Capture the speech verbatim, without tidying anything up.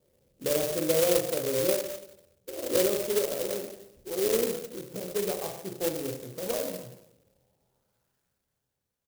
Meraklılara böyle meraklı o sende de aktif olmuyorsun, tamam mı?